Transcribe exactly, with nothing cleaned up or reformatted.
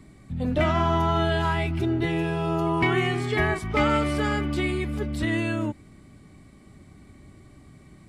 And all I can do is just pour some tea for two.